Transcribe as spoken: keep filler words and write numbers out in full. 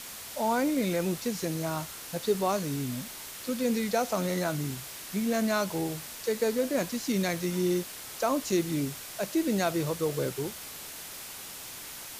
oil in Lemu Chisenia, a Pibazi in it. Two twenty thousand Yami, Vilanago, take a good and to see ninety, down Chibu, a Tibinabi Hobo Webo.